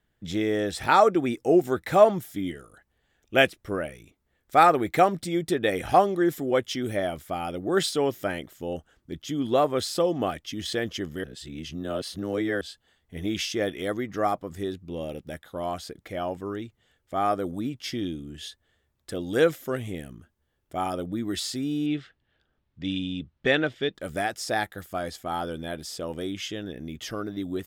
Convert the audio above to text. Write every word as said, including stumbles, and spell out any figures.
Just how do we overcome fear? Let's pray. Father, we come to you today hungry for what you have, Father. We're so thankful that you love us so much. You sent your very He's noyers, and he shed every drop of his blood at that cross at Calvary. Father, we choose to live for him. Father, we receive the benefit of that sacrifice, Father, and that is salvation and eternity with